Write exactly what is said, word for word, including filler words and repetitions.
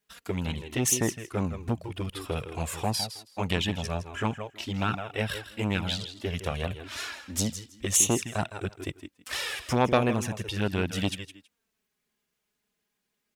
Communalité, c'est, comme beaucoup d'autres en France, engagé dans un plan climat-air-énergie territorial, dit P C A E T. Pour en parler dans cet épisode d'Il est